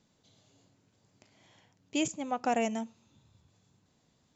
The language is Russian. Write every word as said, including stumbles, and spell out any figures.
песня макарена